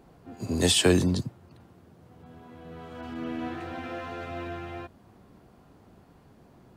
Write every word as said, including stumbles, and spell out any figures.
Ne söyledin?